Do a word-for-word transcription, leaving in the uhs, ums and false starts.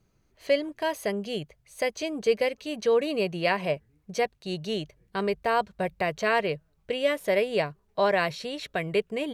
film का संगीत सचिन जिगर की जोड़ी ने दिया है, जबकि गीत अमिताभ भट्टाचार्य, प्रिया सरैया और आशीष पंडित ने